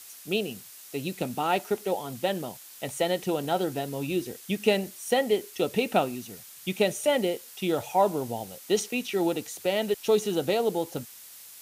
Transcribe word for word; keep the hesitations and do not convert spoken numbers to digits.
meaning that you can buy crypto on Venmo and send it to another Venmo user. You can send it to a PayPal user. You can send it to your hardware wallet. This feature would expand the choices available to